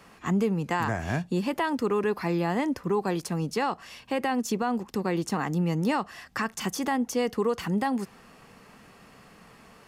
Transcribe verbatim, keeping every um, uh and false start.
안 됩니다. 네. 이 해당 도로를 관리하는 도로관리청이죠. 해당 지방국토관리청 아니면요. 각 자치단체 도로 담당 부